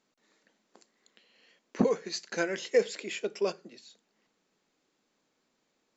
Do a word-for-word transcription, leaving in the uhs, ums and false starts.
поезд королевский шотландец